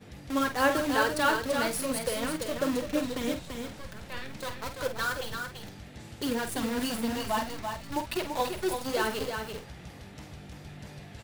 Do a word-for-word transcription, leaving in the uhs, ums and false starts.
मां ॾाढो लाचार थो महसूस कयां छो त मूंखे खाइण जो हक़ नाहे। इहा समूरी ज़िमेवारी मूंखे ऑफिस जी आहे।